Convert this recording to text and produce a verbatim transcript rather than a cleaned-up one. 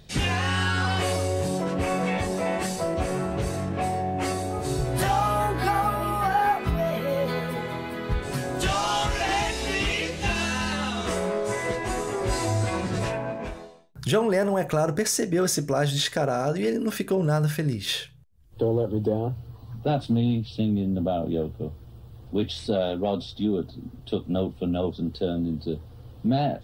John Lennon, é claro, percebeu esse plágio descarado e ele não ficou nada feliz. Don't Let Me Down. That's me singing about Yoko, which uh, Rod Stewart took note for note and turned into math.